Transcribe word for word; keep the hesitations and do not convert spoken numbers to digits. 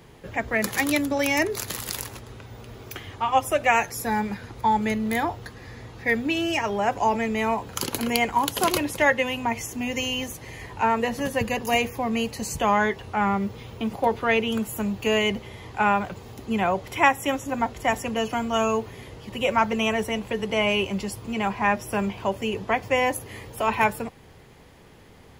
pepper and onion blend. I also got some almond milk. For me, I love almond milk. And then also I'm going to start doing my smoothies. Um, this is a good way for me to start um, incorporating some good, um, you know, potassium. Since my potassium does run low, to get my bananas in for the day and just, you know, have some healthy breakfast. So I have some